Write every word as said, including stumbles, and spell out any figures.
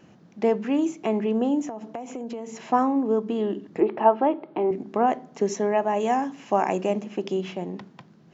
Debris and remains of passengers found will be recovered and brought to Surabaya for identification.